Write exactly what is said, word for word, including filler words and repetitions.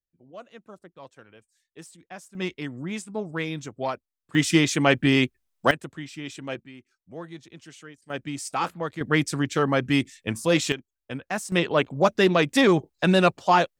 One imperfect alternative is to estimate a reasonable range of what appreciation might be, rent appreciation might be, mortgage interest rates might be, stock market rates of return might be, inflation, and estimate like what they might do, and then apply